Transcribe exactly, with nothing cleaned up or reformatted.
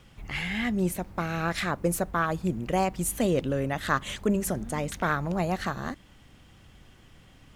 อามีสปาค่ะเป็นสปาหินแร่พิเศษเลยนะคะคุณหญิงสนใจสปาบ้างไหมอะคะ